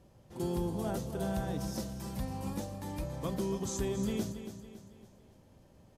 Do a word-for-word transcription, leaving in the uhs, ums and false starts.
Corro atrás quando você me